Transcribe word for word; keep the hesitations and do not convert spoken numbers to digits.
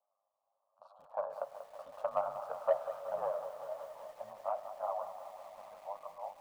Because teacher man is a